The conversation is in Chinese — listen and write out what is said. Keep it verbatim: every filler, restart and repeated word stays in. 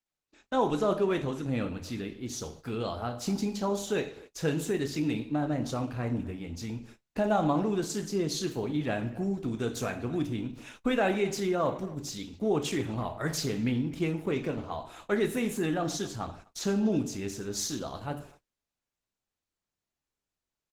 那我不知道各位投资朋友有没有记得一首歌啊？它轻轻敲碎沉睡的心灵，慢慢张开你的眼睛，看那忙碌的世界是否依然孤独的转个不停。辉达业绩要不仅过去很好，而且明天会更好。而且这一次让市场瞠目结舌的是啊，它